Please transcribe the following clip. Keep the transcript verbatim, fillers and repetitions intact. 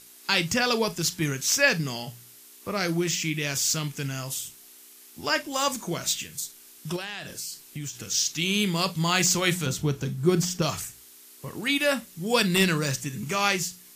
I'd tell her what the spirit said and all, but I wish she'd ask something else. Like love questions. Gladys used to steam up my surface with the good stuff. But Rita wasn't interested in guys.